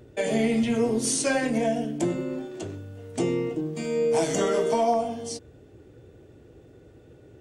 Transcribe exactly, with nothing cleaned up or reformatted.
Angels singing, I heard a voice.